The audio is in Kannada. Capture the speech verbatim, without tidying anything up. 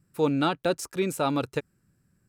ಫೋನ್ನ ಟಚ್ಸ್ಕ್ರೀನ್ ಸಾಮರ್ಥ್ಯ